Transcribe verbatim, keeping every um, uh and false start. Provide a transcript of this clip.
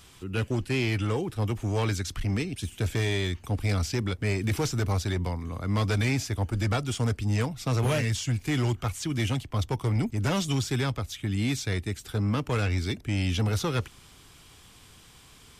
d'un côté et de l'autre, on doit pouvoir les exprimer. C'est tout à fait compréhensible, mais des fois, ça dépasse les bornes. Là. À un moment donné, c'est qu'on peut débattre de son opinion sans avoir ouais. à insulter l'autre partie ou des gens qui pensent pas comme nous. Et dans ce dossier-là en particulier, ça a été extrêmement polarisé. Puis j'aimerais ça rappeler